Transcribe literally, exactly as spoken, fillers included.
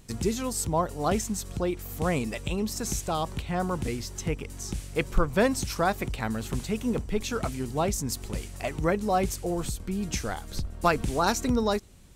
The Digital Smart license plate frame that aims to stop camera-based tickets. It prevents traffic cameras from taking a picture of your license plate at red lights or speed traps. By blasting the license